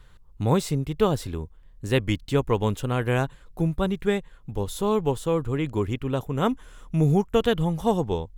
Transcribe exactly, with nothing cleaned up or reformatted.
মই চিন্তিত আছিলো যে বিত্তীয় প্ৰবঞ্চনাৰ দ্বাৰা কোম্পানীটোৱে বছৰ বছৰ ধৰি গঢ়ি তোলা সুনাম মুহূৰ্ততে ধ্বংস হ'ব।